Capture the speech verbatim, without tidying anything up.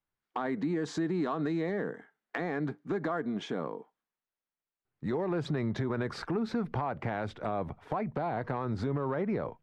Idea City on the Air, and The Garden Show. You're listening to an exclusive podcast of Fight Back on Zoomer Radio.